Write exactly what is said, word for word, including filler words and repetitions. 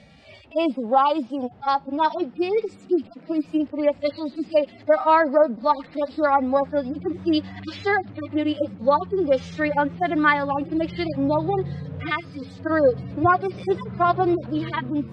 is rising up. Now, it did speak to precinct three officials to say there are roadblocks here on Moorfield. You can see the sheriff's deputy is blocking this street on Seven Mile Line to make sure that no one passes through. Now, this is a problem that we have been